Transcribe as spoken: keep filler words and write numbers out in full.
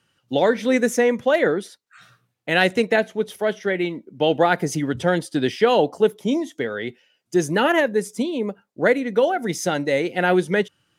largely the same players. And I think that's what's frustrating Bo Brock as he returns to the show. Cliff Kingsbury does not have this team ready to go every Sunday. And I was mentioning